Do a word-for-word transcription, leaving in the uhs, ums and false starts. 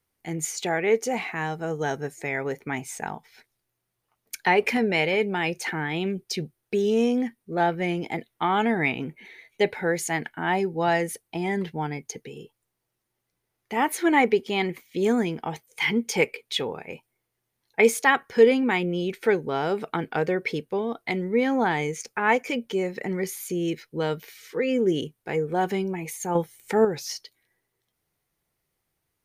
and started to have a love affair with myself. I committed my time to being, loving, and honoring the person I was and wanted to be. That's when I began feeling authentic joy. I stopped putting my need for love on other people and realized I could give and receive love freely by loving myself first.